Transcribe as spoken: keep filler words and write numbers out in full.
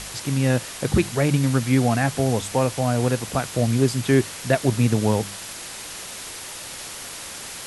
just give me a, a quick rating and review on Apple or Spotify or whatever platform you listen to. That would mean the world.